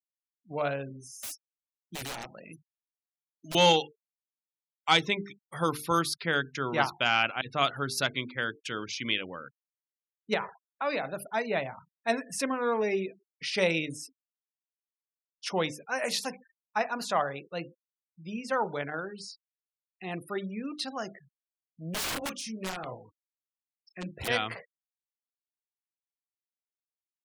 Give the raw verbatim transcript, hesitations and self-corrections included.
was evenly. Well, I think her first character was yeah. bad. I thought her second character, she made it work. Yeah. Oh, yeah. The, uh, yeah, yeah. And similarly, Shay's choice. I, it's just like, I, I'm sorry. Like, these are winners. And for you to, like, know what you know and pick yeah.